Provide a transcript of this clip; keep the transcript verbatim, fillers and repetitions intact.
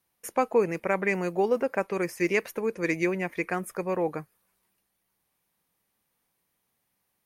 обеспокоены проблемой голода, который свирепствует в регионе Африканского Рога.